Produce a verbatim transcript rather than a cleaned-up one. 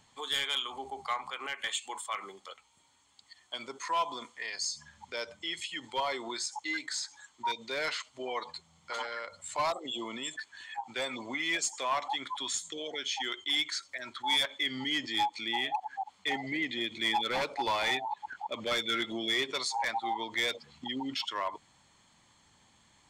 हो जाएगा लोगों को काम करना डैशबोर्ड फार्मिंग पर. And the problem is that if you buy with X the dashboard uh, farm unit, then we are starting to storage your X and we are immediately, immediately in red light by the regulators and we will get huge trouble.